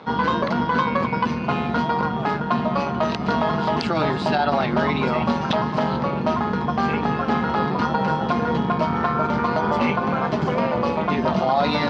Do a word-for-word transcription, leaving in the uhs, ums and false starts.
Control your satellite radio. You do the volume.